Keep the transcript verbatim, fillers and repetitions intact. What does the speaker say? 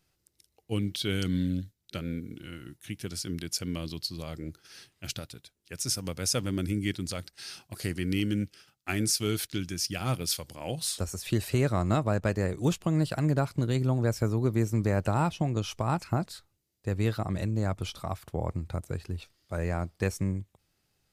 Und ähm, dann äh, kriegt er das im Dezember sozusagen erstattet. Jetzt ist aber besser, wenn man hingeht und sagt, okay, wir nehmen ein Zwölftel des Jahresverbrauchs. Das ist viel fairer, ne? Weil bei der ursprünglich angedachten Regelung wäre es ja so gewesen, wer da schon gespart hat, der wäre am Ende ja bestraft worden tatsächlich, weil ja dessen